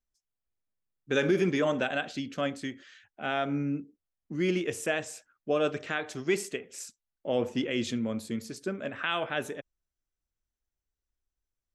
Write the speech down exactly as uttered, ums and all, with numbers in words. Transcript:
But then moving beyond that and actually trying to um, really assess what are the characteristics of the Asian monsoon system and how has it